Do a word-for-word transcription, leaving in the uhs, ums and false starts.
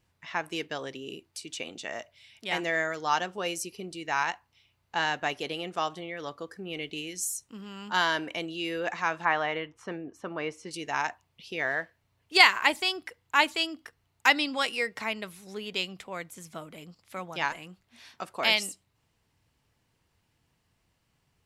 have the ability to change it. Yeah. And there are a lot of ways you can do that uh, by getting involved in your local communities. Mm-hmm. Um, and you have highlighted some some ways to do that here. Yeah, I think I think I mean what you're kind of leading towards is voting for one yeah, thing. Of course. And